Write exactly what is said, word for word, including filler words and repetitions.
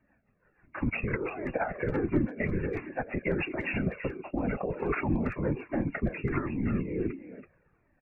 Computer-based activism exists at the intersection of political social movements and computer media.